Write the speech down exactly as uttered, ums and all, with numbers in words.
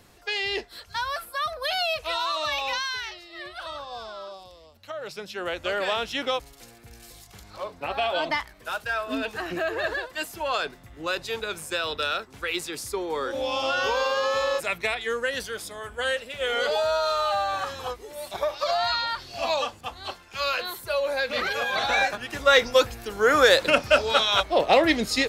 B. That was so weak. Oh, oh my gosh. Oh. Carter, since you're right there, okay. Why don't you go? Oh, not that one. Oh, that. Not that one. This one. Legend of Zelda Razor Sword. Whoa. Whoa. I've got your Razor Sword right here. Whoa. Oh. Oh, it's so heavy. You can like look through it. Whoa. Oh, I don't even see it